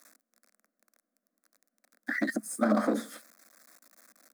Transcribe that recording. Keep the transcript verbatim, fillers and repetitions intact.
Sağ ol.